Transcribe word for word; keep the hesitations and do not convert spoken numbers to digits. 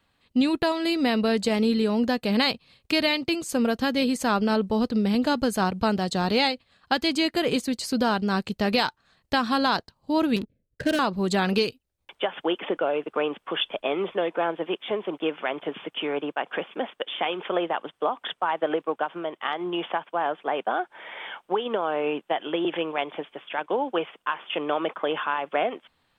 New town ਲਈ member ਜੈਨੀ ਲਿਓਂਗ ਦਾ ਕਹਿਣਾ ਹੈ ਕਿ ਰੈਂਟਿੰਗ ਸਮਰੱਥਾ ਦੇ ਹਿਸਾਬ ਨਾਲ ਬਹੁਤ ਮਹਿੰਗਾ ਬਾਜ਼ਾਰ ਬਣਦਾ ਜਾ ਰਿਹਾ ਹੈ ਅਤੇ ਜੇਕਰ ਇਸ ਵਿੱਚ ਸੁਧਾਰ ਨਾ ਕੀਤਾ ਗਿਆ ਤਾਂ ਹਾਲਾਤ ਹੋਰ ਵੀ ਖਰਾਬ ਹੋ ਜਾਣਗੇ। Just weeks ago, the Greens pushed to end no grounds evictions and give renters security by Christmas, but shamefully that was blocked by the Liberal government and New South Wales Labor. We know that leaving renters to struggle with astronomically high rents.